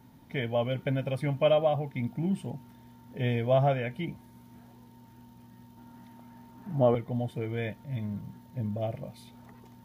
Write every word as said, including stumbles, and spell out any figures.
que va a haber penetración para abajo que incluso eh, baja de aquí. Vamos a ver cómo se ve en, en barras.